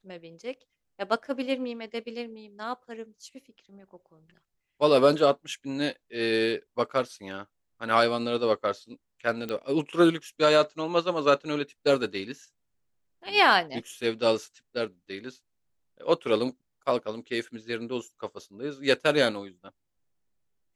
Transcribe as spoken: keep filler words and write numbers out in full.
üstüme binecek. Ya bakabilir miyim, edebilir miyim, ne yaparım? Hiçbir fikrim yok o konuda. Valla bence altmış binle e, bakarsın ya. Hani hayvanlara da bakarsın. Kendine de. Ultra lüks bir hayatın olmaz ama zaten öyle tipler de değiliz. E Yani. Lüks sevdalısı tipler de değiliz. E, oturalım, kalkalım, keyfimiz yerinde olsun kafasındayız. Yeter yani o yüzden.